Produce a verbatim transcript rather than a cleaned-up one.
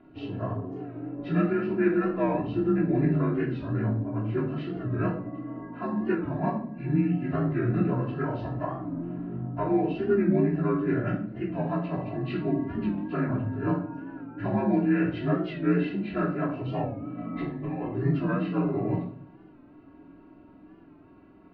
입니다. 지난주에 소개해드렸던 시드니 모닝 herald의 기사네요. 아마 기억하실 텐데요. 한국의 평화 이미 이 단계에는 여러 차례 왔었다. 바로 시드니 모닝 헤럴드의 피터 하처 정치부 편집국장의 말인데요. 평화 모드에 지나치게 심취하기에 앞서서 좀 더 냉철한 시각으로